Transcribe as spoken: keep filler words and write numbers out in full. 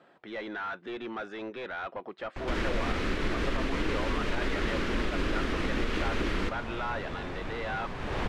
Pia inaathiri mazingira kwa kuchafua hewa. Kwa sababu hiyo, magari yanayotumia vyanzo vya nishati mbadala yanaendelea